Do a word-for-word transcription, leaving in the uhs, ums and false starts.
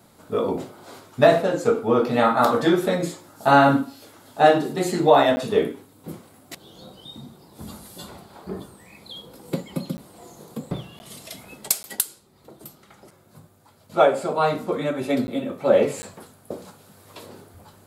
little methods of working out how to do things, um, and this is what I have to do. Right, so by putting everything into place,